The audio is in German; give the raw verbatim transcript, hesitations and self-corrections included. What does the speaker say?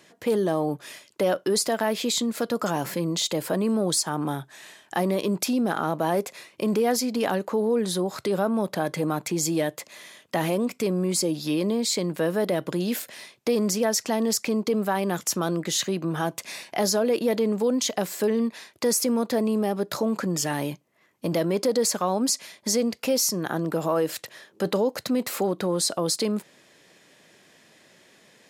Pillow der österreichischen Fotografin Stefanie Mooshammer, eine intime Arbeit, in der sie die Alkoholsucht ihrer Mutter thematisiert. Da hängt im Musée Jenisch in Wöwe der Brief, den sie als kleines Kind dem Weihnachtsmann geschrieben hat, er solle ihr den Wunsch erfüllen, dass die Mutter nie mehr betrunken sei. In der Mitte des Raums sind Kissen angehäuft, bedruckt mit Fotos aus dem